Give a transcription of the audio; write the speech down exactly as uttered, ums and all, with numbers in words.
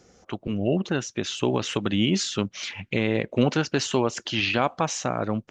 com outras pessoas sobre isso, é, com outras pessoas que já passaram